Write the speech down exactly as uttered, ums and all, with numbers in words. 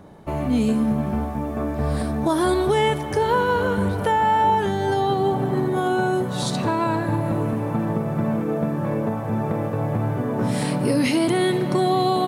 One with God, the Lord Most High. Your hidden glory.